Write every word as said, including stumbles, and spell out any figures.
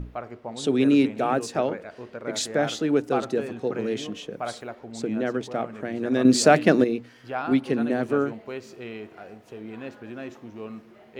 So we need God's help, especially with those difficult relationships. So never stop praying. And then secondly, we can never